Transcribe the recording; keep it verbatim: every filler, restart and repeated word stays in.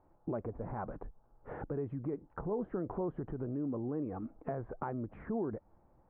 like it's a habit. But as you get closer and closer to the new millennium, as I matured